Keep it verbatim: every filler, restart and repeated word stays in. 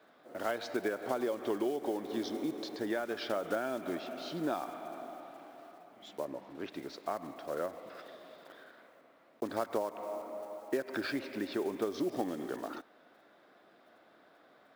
reiste der Paläontologe und Jesuit Teilhard de Chardin durch China, es war noch ein richtiges Abenteuer, und hat dort erdgeschichtliche Untersuchungen gemacht.